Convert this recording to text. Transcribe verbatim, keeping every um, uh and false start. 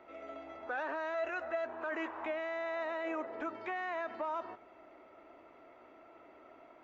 पैर दे तड़के उठ के बाप